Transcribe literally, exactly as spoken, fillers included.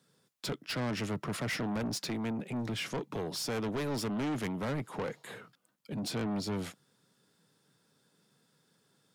took charge of a professional men's team in English football. So the wheels are moving very quick in terms of